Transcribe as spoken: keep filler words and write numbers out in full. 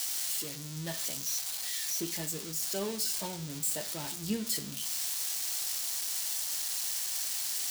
were nothing, because it was those omens that brought you to me.